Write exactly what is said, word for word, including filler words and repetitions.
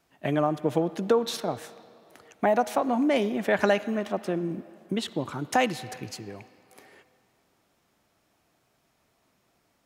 Engeland bijvoorbeeld de doodstraf. Maar ja, dat valt nog mee in vergelijking met wat er mis kon gaan tijdens het ritueel.